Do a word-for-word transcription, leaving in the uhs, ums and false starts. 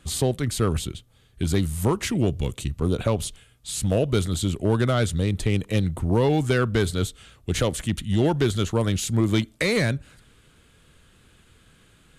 Consulting Services is a virtual bookkeeper that helps small businesses organize, maintain, and grow their business, which helps keep your business running smoothly and